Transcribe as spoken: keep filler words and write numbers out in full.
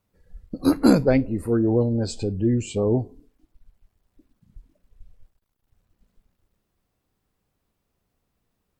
Thank you for your willingness to do so.